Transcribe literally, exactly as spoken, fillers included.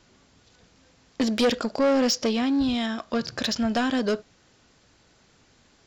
сбер какое расстояние от краснодара до